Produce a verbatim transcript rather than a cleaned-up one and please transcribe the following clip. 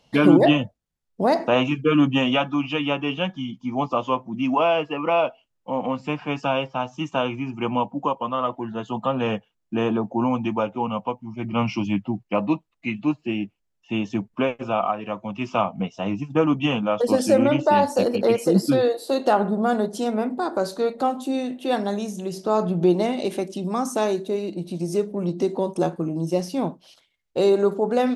Bel ou Ouais, bien. ouais. Ça existe bel ou bien. Il y a d'autres gens, il y a des gens qui, qui vont s'asseoir pour dire, ouais, c'est vrai, on, on sait faire ça et ça, si ça existe vraiment. Pourquoi pendant la colonisation, quand les, les, les colons ont débarqué, on n'a pas pu faire grand chose et tout. Il y a d'autres qui d'autres se, se, se plaisent à, à raconter ça. Mais ça existe bel ou bien. La Je sais sorcellerie, même pas, c'est, c'est c'est- quelque et c'est- chose de... ce, cet argument ne tient même pas parce que quand tu, tu analyses l'histoire du Bénin, effectivement, ça a été utilisé pour lutter contre la colonisation. Et le problème